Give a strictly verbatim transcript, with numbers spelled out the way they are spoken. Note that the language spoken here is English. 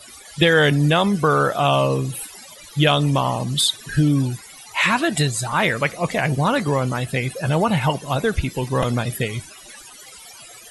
there are a number of young moms who have a desire, like, okay, I want to grow in my faith and I want to help other people grow in my faith.